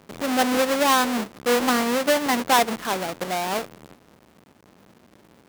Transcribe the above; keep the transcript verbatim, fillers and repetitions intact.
คุณวันนี้หรือยังรู้ไหมเรื่องนั้นกลายเป็นข่าวใหญ่ไปแล้ว